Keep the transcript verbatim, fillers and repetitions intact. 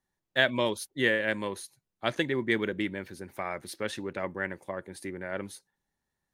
At most, yeah, at most. I think they would be able to beat Memphis in five, especially without Brandon Clarke and Steven Adams.